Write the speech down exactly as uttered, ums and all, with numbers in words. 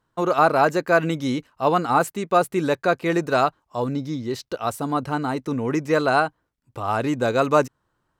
ಅವ್ರ್ ಆ ರಾಜಕಾರ್ಣಿಗಿ ಅವನ್ ಆಸ್ತಿಪಾಸ್ತಿ ಲೆಕ್ಕಾ ಕೇಳಿದ್ರ ಅವ್ನಿಗಿ ಎಷ್ಟ್ ಅಸಮಾಧಾನ್ ಆಯ್ತು ನೋಡಿದ್ರ್ಯಲಾ, ಭಾರೀ ದಗಲ್ಬಾಜ್.